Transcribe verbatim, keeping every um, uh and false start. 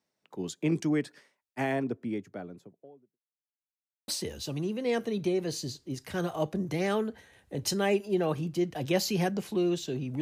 goes into it, and the pH balance of all the is. I mean, even Anthony Davis is is kind of up and down. And tonight, you know, he did, I guess he had the flu, so he really